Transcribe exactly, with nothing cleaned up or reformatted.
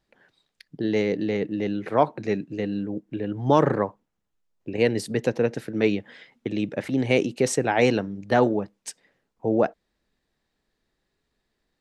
ل... ل... للرق... لل... لل... للمرة اللي هي نسبتها ثلاثة في المية اللي يبقى فيه نهائي كأس العالم دوت هو